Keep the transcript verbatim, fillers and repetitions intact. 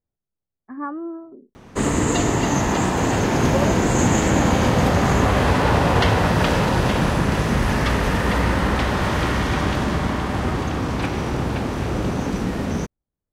हम